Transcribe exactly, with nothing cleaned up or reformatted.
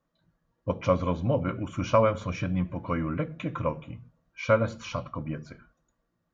"Podczas rozmowy usłyszałem w sąsiednim pokoju lekkie kroki, szelest szat kobiecych."